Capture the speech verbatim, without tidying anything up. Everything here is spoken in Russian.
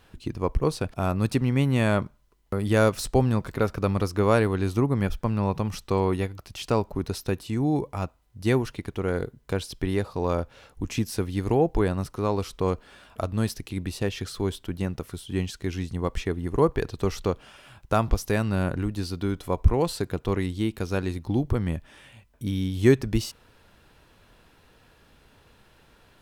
какие-то вопросы. А, но, тем не менее, я вспомнил, как раз, когда мы разговаривали с другом, я вспомнил о том, что я как-то читал какую-то статью от девушки, которая, кажется, переехала учиться в Европу, и она сказала, что одно из таких бесящих свойств студентов и студенческой жизни вообще в Европе — это то, что там постоянно люди задают вопросы, которые ей казались глупыми, и ее это бесит.